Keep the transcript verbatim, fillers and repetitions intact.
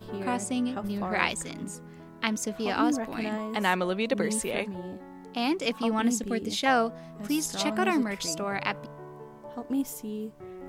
Here, Crossing New Horizons. I'm Sophia Osborne. And I'm Olivia DeBercier. And if you want to support the show, please check out our merch store at... Help me see